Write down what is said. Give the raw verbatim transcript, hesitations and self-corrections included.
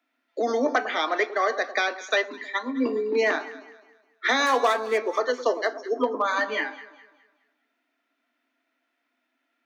กูรู้ว่าปัญหามันเล็กน้อยแต่การเซ็นครั้งนึงเนี่ยห้าวันเนี่ยกว่าเขาจะส่งแอปพูฟลงมาเนี่ย